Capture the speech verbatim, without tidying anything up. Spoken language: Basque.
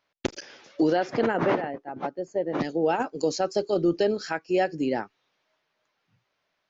Udazkena bera eta batez ere negua gozatzeko duten jakiak dira.